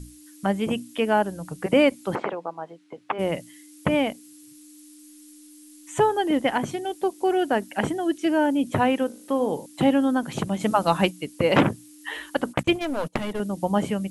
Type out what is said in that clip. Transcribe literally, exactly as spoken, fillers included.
混じりっ気があるのがグレーと白が混じってて、で、そうなんですよ。で、足のところだ、足の内側に茶色と、茶色のなんかしましまが入ってて、あと口にも茶色のごま塩み